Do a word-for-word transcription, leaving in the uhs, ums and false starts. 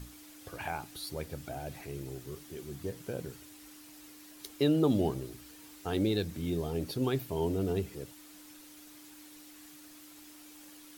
Perhaps, like a bad hangover, it would get better. In the morning, I made a beeline to my phone and I hit